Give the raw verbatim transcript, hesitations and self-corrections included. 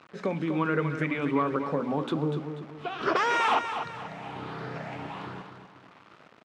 It's gonna be one of them videos where I record multiple.